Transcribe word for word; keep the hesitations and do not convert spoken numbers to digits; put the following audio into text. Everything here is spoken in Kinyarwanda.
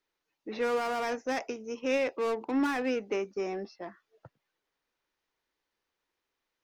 Vyobababaza igihe boguma bidegemvya.